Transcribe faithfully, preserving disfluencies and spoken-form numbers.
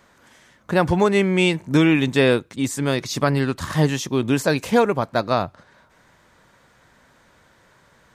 그냥 부모님이 늘 이제 있으면 이렇게 집안일도 다 해주시고 늘상 케어를 받다가